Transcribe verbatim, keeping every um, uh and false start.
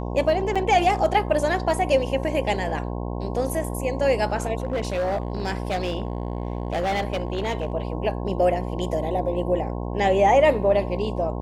Y aparentemente había otras personas, pasa que mi jefe es de Canadá. Entonces siento que capaz a ellos les llegó más que a mí. Que acá en Argentina, que por ejemplo, Mi Pobre Angelito era la película. Navidad era Mi Pobre Angelito.